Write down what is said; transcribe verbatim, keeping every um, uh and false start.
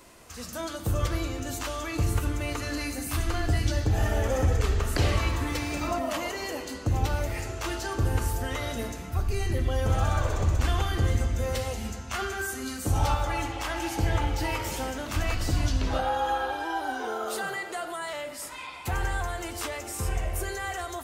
Just don't look for me in the story. It's the major leagues. I swing my dick like that. Stay green. Oh, hit it at the park with your best friend and fucking in my rock. No one nigga petty. I'm not saying sorry. I'm just counting checks trying to make you know. Trying to duck my ex. Count a hundred checks. Tonight I'm a